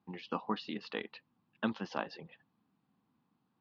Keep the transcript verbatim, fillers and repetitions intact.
near the Horsey estate, emphasizing it.